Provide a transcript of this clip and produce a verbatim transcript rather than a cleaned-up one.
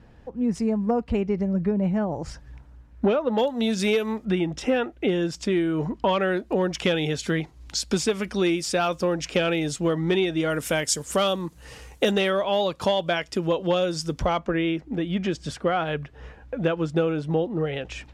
Museum located in Laguna Hills? Well, the Moulton Museum, the intent is to honor Orange County history. Specifically, South Orange County is where many of the artifacts are from, and they are all a callback to what was the property that you just described that was known as Moulton Ranch.